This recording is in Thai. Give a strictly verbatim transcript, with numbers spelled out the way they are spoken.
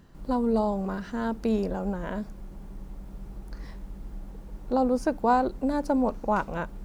เราลองมาห้าปีแล้วนะเรารู้สึกว่าน่าจะหมดหวังอะ